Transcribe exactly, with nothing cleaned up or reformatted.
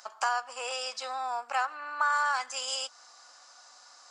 तब भेजूं ब्रह्मा जी